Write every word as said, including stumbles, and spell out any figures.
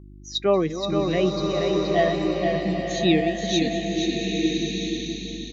Stories related to Shiri.